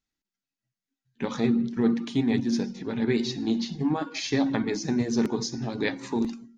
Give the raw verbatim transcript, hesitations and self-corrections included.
Lauryn Rodkin yagize ati “Barabeshya, ni ikinyoma, Cher ameze neza rwose ntago yapfuye.